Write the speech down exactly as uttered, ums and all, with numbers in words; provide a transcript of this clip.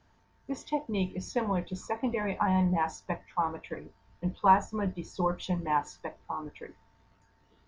This technique is similar to secondary ion mass spectrometry and plasma desorption mass spectrometry.